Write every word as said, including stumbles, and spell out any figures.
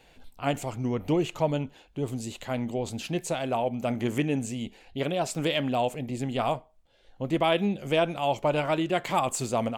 Einfach nur durchkommen, dürfen sich keinen großen Schnitzer erlauben, dann gewinnen sie ihren ersten W M-Lauf in diesem Jahr. Und die beiden werden auch bei der Rallye Dakar zusammen